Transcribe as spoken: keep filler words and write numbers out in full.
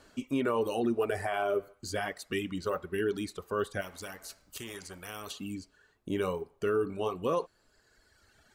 you know, the only one to have Zach's babies, or at the very least, the first to have Zach's kids. And now she's, you know, third one. Well,